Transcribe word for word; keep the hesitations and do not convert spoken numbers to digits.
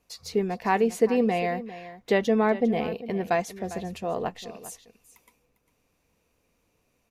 to Makati City Mayor Jejomar Binay in the vice presidential elections.